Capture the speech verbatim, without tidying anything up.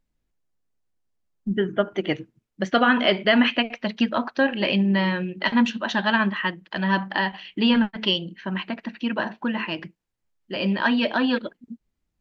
بالظبط كده. بس طبعا ده محتاج تركيز اكتر، لان انا مش هبقى شغاله عند حد، انا هبقى ليا مكاني، فمحتاج تفكير بقى في كل حاجه. لان اي اي